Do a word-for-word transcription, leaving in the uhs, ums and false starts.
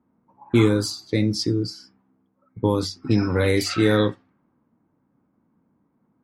Here census was in racial